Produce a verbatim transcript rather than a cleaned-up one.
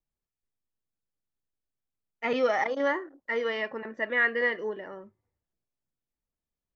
ايوه ايوه ايوه، يا كنا مسميها عندنا الاولى اه.